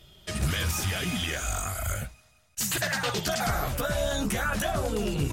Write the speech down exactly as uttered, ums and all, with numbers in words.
Mércia Ilha. Celta Pancadão.